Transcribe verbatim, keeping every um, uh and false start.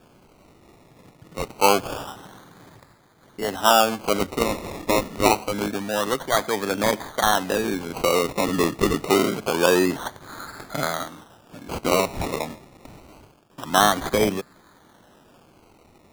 But folks, getting home for the trip, start dropping even more. It looks like over the next five days or so, it's going to be pretty cool with the roads um, and stuff. So, my mind's stable.